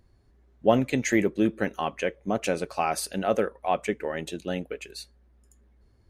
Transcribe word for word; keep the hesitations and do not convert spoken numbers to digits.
One can treat a blueprint object much as a class in other object-oriented languages.